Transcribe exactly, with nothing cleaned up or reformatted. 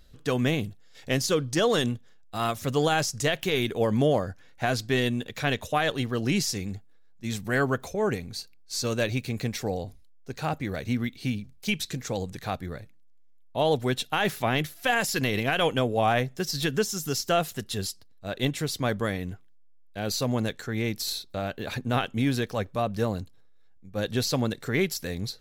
domain. And so Dylan, uh, for the last decade or more, has been kind of quietly releasing these rare recordings so that he can control the copyright. He re- he keeps control of the copyright, all of which I find fascinating. I don't know why. This is just, this is the stuff that just uh, interests my brain as someone that creates uh, not music like Bob Dylan, but just someone that creates things.